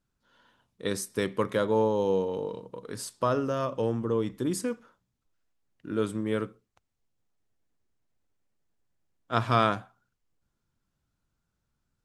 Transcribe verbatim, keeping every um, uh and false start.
Este, porque hago espalda, hombro y tríceps. Los miércoles. Ajá.